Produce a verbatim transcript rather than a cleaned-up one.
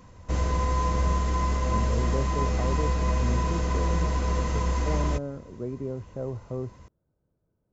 a local artist, musician, performer, radio show host,